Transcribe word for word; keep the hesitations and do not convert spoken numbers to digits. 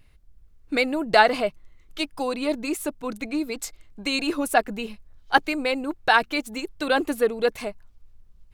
ਮੈਨੂੰ ਡਰ ਹੈ ਕੀ ਕੋਰੀਅਰ ਦੀ ਸਪੁਰਦਗੀ ਵਿੱਚ ਦੇਰੀ ਹੋ ਸਕਦੀ ਹੈ, ਅਤੇ ਮੈਨੂੰ ਪੈਕੇਜ ਦੀ ਤੁਰੰਤ ਜ਼ਰੂਰਤ ਹੈ।